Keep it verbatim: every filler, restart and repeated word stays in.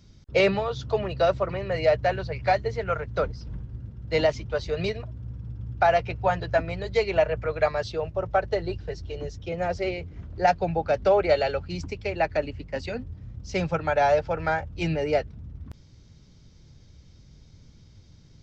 Hemos comunicado de forma inmediata a los alcaldes y a los rectores de la situación misma, para que cuando también nos llegue la reprogramación por parte del ICFES, quien es quien hace la convocatoria, la logística y la calificación, se informará de forma inmediata.